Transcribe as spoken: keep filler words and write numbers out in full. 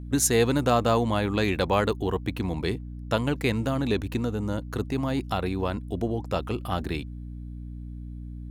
ഒരു സേവനദാതാവുമായുള്ള ഇടപാട് ഉറപ്പിക്കും മുമ്പേ തങ്ങൾക്ക് എന്താണ് ലഭിക്കുന്നതെന്ന് കൃത്യമായി അറിയുവാൻ ഉപഭോക്താക്കൾ ആഗ്രഹിക്കുന്നു.